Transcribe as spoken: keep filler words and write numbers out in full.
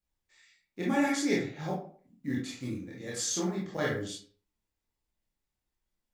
It might actually have helped your team that you had so many players